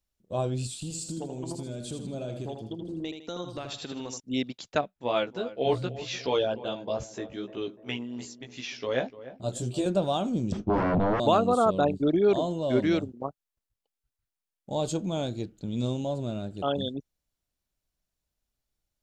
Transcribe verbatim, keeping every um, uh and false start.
Abi hiç, hiç duymamıştım ya. Çok Toplumun, merak ettim. toplumun McDonald'laştırılması diye bir kitap vardı. Orada Fish Royale'den bahsediyordu. Menünün ismi Fish Royale. Ha, Türkiye'de de var mıymış? Var Ondan da var abi, ben sordum. görüyorum. Allah Allah. Görüyorum bak. Oha, çok merak ettim. İnanılmaz merak ettim. Aynen.